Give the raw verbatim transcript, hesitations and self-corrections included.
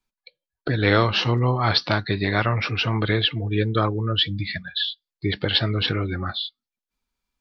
Peleó solo hasta que llegaron sus hombres, muriendo algunos indígenas, dispersándose los demás.